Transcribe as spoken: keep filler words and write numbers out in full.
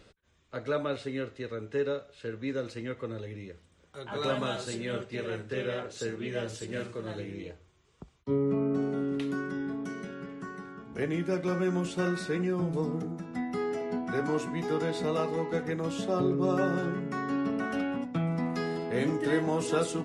Aclama al Señor tierra entera, servid al Señor con alegría. Aclama al Señor tierra entera, servid al Señor con alegría. Venid, aclamemos al Señor, demos vítores a la roca que nos salva. Entremos a su